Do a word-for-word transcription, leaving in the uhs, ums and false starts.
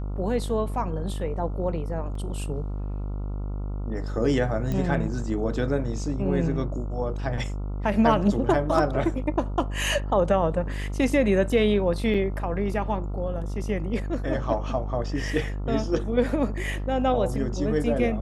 不会说放冷水到锅里这样煮熟。也可以啊，反正就看你自己、嗯、我觉得你是因为这个锅太、嗯、太慢了，煮太慢了好的好的，谢谢你的建议，我去考虑一下换锅了，谢谢你哎，好好好，谢谢没事那那我, 我们有机会再聊。